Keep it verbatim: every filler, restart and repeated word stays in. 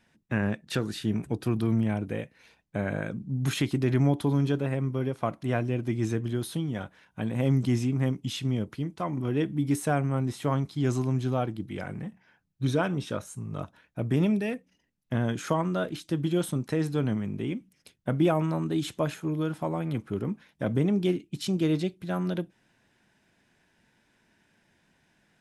e, çalışayım oturduğum yerde. E, bu şekilde remote olunca da hem böyle farklı yerleri de gezebiliyorsun ya. Hani hem gezeyim hem işimi yapayım. Tam böyle bilgisayar mühendisi şu anki yazılımcılar gibi yani. Güzelmiş aslında. Ya benim de e, şu anda işte biliyorsun tez dönemindeyim. Ya bir yandan da iş başvuruları falan yapıyorum. Ya benim ge- için gelecek planları